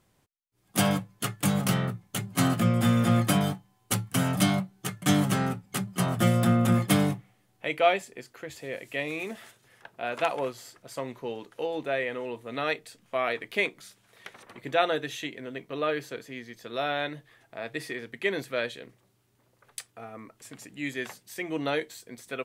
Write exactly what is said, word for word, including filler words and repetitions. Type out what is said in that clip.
Hey guys, it's Chris here again. Uh, that was a song called All Day and All of the Night by The Kinks. You can download this sheet in the link below so it's easy to learn. Uh, this is a beginner's version. Um, since it uses single notes instead of